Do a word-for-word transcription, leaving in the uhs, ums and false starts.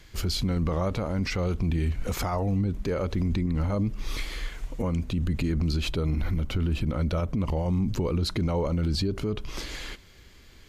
professionellen Berater einschalten, die Erfahrung mit derartigen Dingen haben. Und die begeben sich dann natürlich in einen Datenraum, wo alles genau analysiert wird.